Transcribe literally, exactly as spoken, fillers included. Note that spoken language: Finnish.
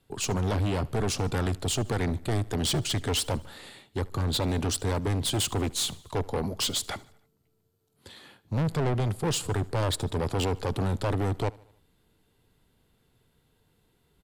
Suomen lähi- ja perushoitajaliitto SuPerin kehittämisyksiköstä ja kansanedustaja Ben Zyskowicz kokoomuksesta. Maatalouden fosforipäästöt ovat osoittautuneet arvioitua